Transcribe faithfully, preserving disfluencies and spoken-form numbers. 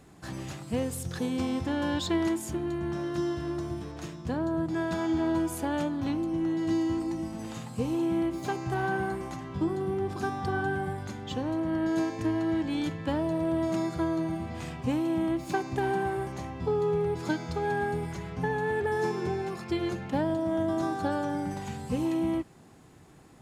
Esprit de Jésus, donne le salut. Et Fata, ouvre-toi, je te libère. Et Fata, ouvre-toi à l'amour du Père. Et